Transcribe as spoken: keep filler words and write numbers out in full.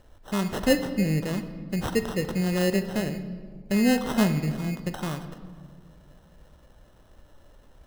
Hunt takes the needle and sticks it in a loaded hay, and walks home behind the cart.